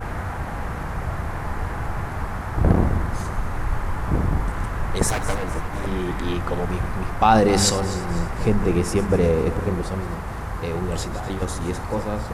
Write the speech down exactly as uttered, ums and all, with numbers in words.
Exactamente. Y, y como mis, mis padres son gente que siempre, por ejemplo, son eh, universitarios y esas cosas,